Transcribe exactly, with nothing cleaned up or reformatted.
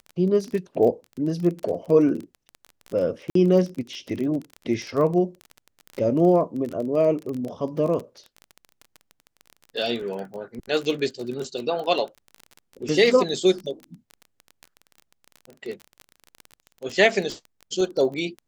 في نسبة كح... نسبة كحول. ففي ناس بتشتريه وبتشربه كنوع من أنواع المخدرات. ايوه، هو الناس دول بيستخدموه استخدام غلط. وشايف ان بالظبط. سوء التوجيه اوكي وشايف ان سوء التوجيه